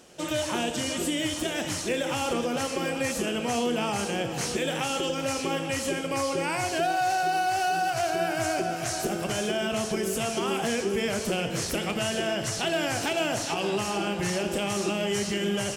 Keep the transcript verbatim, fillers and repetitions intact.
حاج نسيته للأرض لما نزل مولانا، للأرض لما نزل مولانا. استقبل رب السماء بيته، استقبل هلا هلا الله بيته الله يقله